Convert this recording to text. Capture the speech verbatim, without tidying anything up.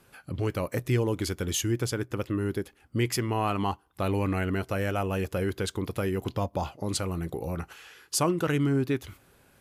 Muita on etiologiset eli syitä selittävät myytit, miksi maailma tai luonnonilmiö tai eläinlaji tai yhteiskunta tai joku tapa on sellainen kuin on. Sankarimyytit,